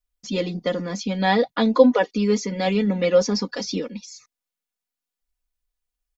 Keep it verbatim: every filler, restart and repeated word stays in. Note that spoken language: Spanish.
y el internacional han compartido escenario en numerosas ocasiones.